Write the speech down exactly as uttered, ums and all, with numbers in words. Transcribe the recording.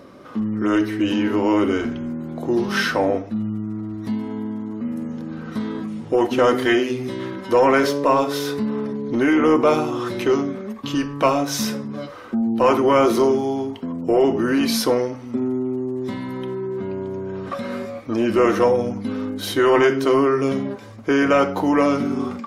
Le cuivre des couchants. Aucun cri dans l'espace, nulle barque qui passe, pas d'oiseaux au buisson, ni de gens sur les tôles, et la couleur